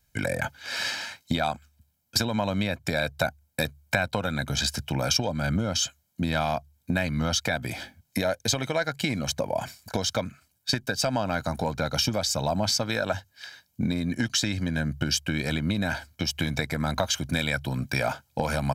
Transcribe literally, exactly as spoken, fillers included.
ylejä. Ja silloin mä aloin miettiä, että, että tämä todennäköisesti tulee Suomeen myös, ja näin myös kävi. Ja se oli kyllä aika kiinnostavaa, koska sitten samaan aikaan, kun oltiin aika syvässä lamassa vielä, niin yksi ihminen pystyi, eli minä pystyin tekemään kaksikymmentäneljä tuntia ohjelma